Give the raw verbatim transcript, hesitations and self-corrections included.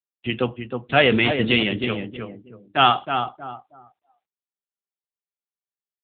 其实都其实都他也没时间研究。那那